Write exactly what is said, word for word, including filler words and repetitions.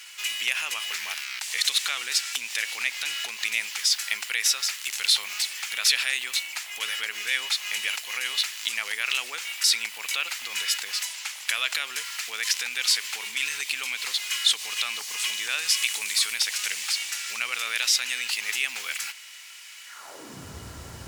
Viaja bajo el mar. Estos cables interconectan continentes, empresas y personas. Gracias a ellos puedes ver videos, enviar correos y navegar la web sin importar dónde estés. Cada cable puede extenderse por miles de kilómetros soportando profundidades y condiciones extremas. Una verdadera hazaña de ingeniería moderna.